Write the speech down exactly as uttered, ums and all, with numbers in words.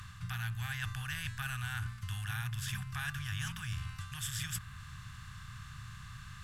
Paraguai, Aporé e Paraná, Dourados, Rio Pardo e Anhanduí. Nossos rios